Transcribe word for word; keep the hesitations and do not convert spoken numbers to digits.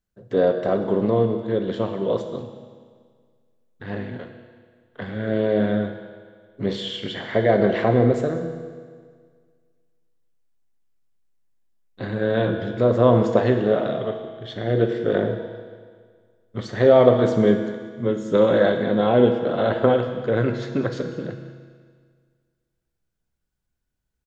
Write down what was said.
بتاع بتاع الجورنال وكده اللي شهره اصلا. ايوه. آه مش مش حاجة عن الحما مثلا؟ آه لا طبعا مستحيل أعرف، مش عارف آه مستحيل أعرف اسم ابنه. بس هو يعني أنا عارف أنا عارف كمان عشان